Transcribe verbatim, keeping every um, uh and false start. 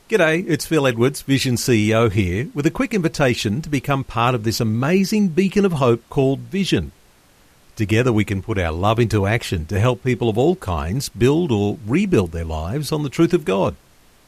G'day, it's Phil Edwards, Vision C E O here, with a quick invitation to become part of this amazing beacon of hope called Vision. Together we can put our love into action to help people of all kinds build or rebuild their lives on the truth of God.